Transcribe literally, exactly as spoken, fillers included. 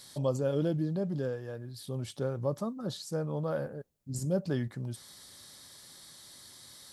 Ama yani öyle birine bile yani sonuçta vatandaş, sen ona e, hizmetle yükümlüsün.